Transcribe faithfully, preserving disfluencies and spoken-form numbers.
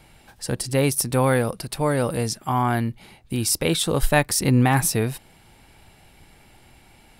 So today's tutorial, tutorial is on the spatial effects in Massive.